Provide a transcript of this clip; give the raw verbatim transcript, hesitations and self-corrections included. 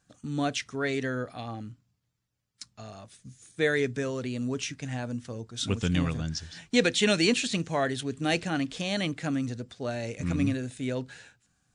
much greater um, uh, variability in what you can have in focus. With the newer lenses. Yeah, but you know, the interesting part is with Nikon and Canon coming to the play, mm-hmm. coming into the field,